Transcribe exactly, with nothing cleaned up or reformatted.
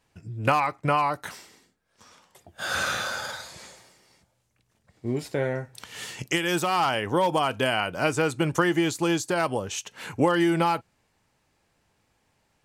Knock, knock. Who's there? It is I, Robot Dad, as has been previously established. Were you not...